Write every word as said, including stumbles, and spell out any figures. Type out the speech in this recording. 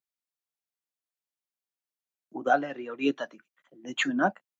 Udalerri horietatik jendetsuenak